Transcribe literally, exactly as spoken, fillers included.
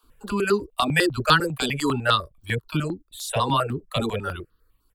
వస్తువులు అమ్మే దుకాణం కలిగి ఉన్న వ్యక్తులు, సామాను కనుగొన్నారు.